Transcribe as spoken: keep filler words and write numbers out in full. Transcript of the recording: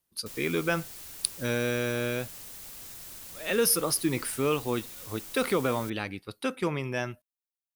élőben. Ö, először azt tűnik föl, hogy, hogy tök jó be van világítva, tök jó minden,